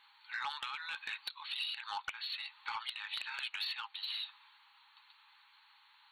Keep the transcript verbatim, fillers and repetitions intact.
Londol est officiellement classé parmi les villages de Serbie.